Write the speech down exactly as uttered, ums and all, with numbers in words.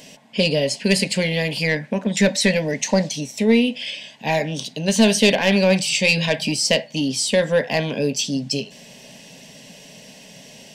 Hey guys, Pugasic twenty-nine here. Welcome to episode number twenty-three, and in this episode I'm going to show you how to set the server M O T D.